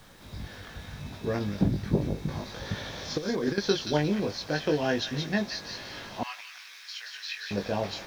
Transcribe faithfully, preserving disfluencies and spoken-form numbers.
run the twelve volt pump. So anyway, this is Wayne with Specialized Maintenance on service here in the Dallas